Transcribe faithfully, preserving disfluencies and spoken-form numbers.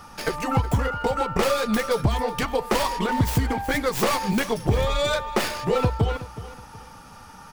If you a Crip or a Blood, nigga, I don't give a fuck. Let me see them fingers up, nigga, what? Roll up on